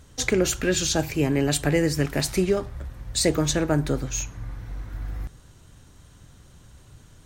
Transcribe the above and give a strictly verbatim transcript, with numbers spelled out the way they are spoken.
que los presos hacían en las paredes del castillo se conservan todos.